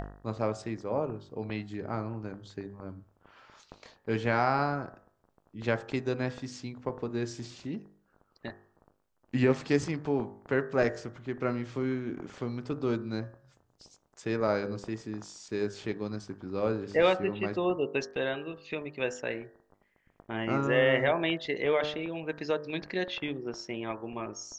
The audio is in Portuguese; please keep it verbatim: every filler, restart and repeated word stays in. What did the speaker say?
lançava seis horas, ou meio-dia. Ah, não lembro, sei, não lembro. Eu já, já fiquei dando F cinco pra poder assistir. É. E eu fiquei assim, pô, perplexo, porque pra mim foi, foi muito doido, né? Sei lá, eu não sei se você chegou nesse episódio, Eu assistiu, assisti mas. tudo, eu tô esperando o filme que vai sair. Mas é Ah, realmente, eu achei uns episódios muito criativos, assim, algumas